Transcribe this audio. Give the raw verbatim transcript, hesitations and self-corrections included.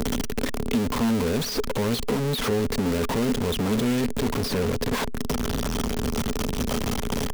In Congress, Osborne's voting record was moderate to conservative.